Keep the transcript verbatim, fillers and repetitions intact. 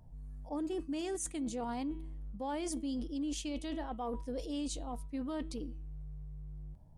Only males can join, boys being initiated about the age of puberty.